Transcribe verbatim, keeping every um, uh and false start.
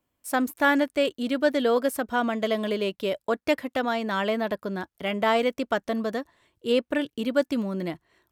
സംസ്ഥാനത്തെ ഇരുപത് ലോകസഭാ മണ്ഡലങ്ങളിലേക്ക് ഒറ്റഘട്ടമായി നാളെ നടക്കുന്ന രണ്ടായിരത്തിപത്തൊൻപത് ഏപ്രിൽ ഇരുപത്തിമൂന്നിന്